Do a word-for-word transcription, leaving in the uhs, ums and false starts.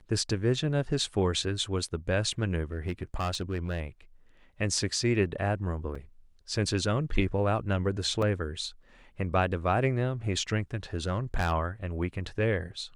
This division of his forces was the best maneuver he could possibly make, and succeeded admirably, since his own people outnumbered the slavers, and by dividing them he strengthened his own power and weakened theirs.